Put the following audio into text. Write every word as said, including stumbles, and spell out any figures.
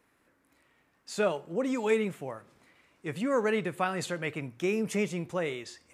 So what are you waiting for? If you are ready to finally start making game-changing plays